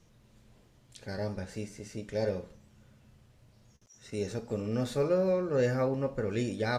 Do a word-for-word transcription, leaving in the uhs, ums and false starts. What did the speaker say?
Caramba, sí, sí, sí, claro. Sí, eso con uno solo lo deja uno, pero li- ya